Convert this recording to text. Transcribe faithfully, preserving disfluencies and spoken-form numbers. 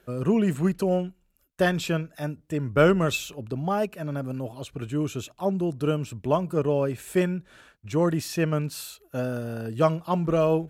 Uh, Roelie Vuitton, Tension en Tim Beumers op de mic. En dan hebben we nog als producers Andel Drums, Blanke Roy, Finn, Jordy Simmons, uh, Young Ambro,